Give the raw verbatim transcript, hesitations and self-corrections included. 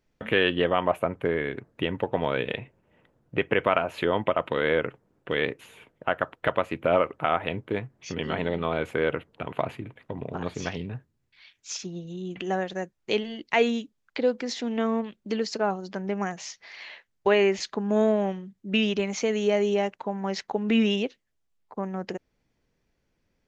que llevan bastante tiempo como de, de preparación para poder, pues, a cap- capacitar a gente, que me imagino que Sí, no debe ser tan fácil como uno se fácil. imagina. Sí, la verdad, él ahí creo que es uno de los trabajos donde más puedes como vivir en ese día a día, cómo es convivir con otras